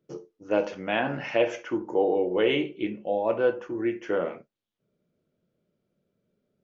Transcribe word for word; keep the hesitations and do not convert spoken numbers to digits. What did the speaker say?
That men have to go away in order to return.